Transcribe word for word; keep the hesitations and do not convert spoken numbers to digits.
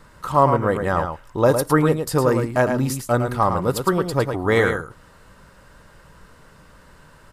common right now. Let's bring it to like at least uncommon. Let's bring it to like rare.